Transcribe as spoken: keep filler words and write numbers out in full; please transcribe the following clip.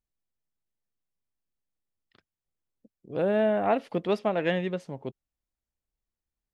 آه، عارف كنت بسمع الاغاني دي بس ما كنت